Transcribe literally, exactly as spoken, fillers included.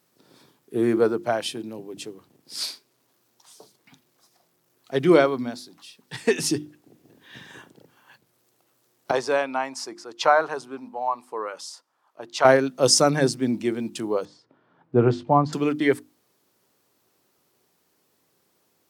whether passion or whichever. I do have a message. Isaiah nine six, a child has been born for us. A child, a son has been given to us. The responsibility of